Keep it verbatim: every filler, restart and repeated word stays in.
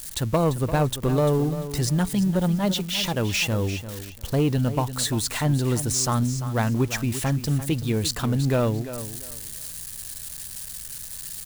T'above, about, below, 'tis nothing but a magic shadow show, played in a box whose candle is the sun, round which we phantom figures come and go.